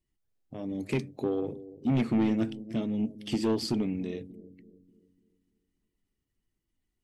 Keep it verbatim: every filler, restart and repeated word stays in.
あの、結構意味不明な、あの、騎乗するんで、